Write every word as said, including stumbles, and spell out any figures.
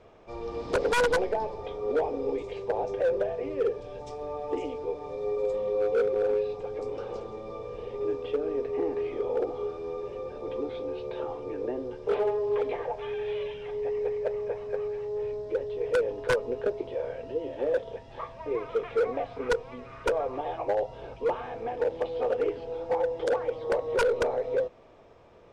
But the boy's only got one weak spot, and that is the eagle. I stuck him in a giant anthill that would loosen his tongue, and then I got him. Got your hand caught in the cookie jar, didn't you? Hey, take care messing with you dumb animal. My mental facilities are twice what yours are.